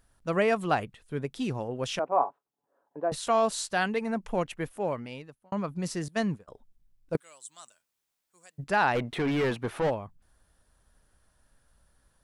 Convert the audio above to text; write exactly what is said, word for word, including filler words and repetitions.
The ray of light through the keyhole was shut off, and I saw standing in the porch before me the form of Missus Benville, the girl's mother, who had died two years before.